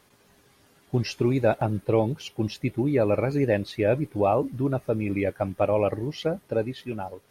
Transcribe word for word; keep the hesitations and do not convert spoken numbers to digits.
Construïda amb troncs, constituïa la residència habitual d'una família camperola russa tradicional.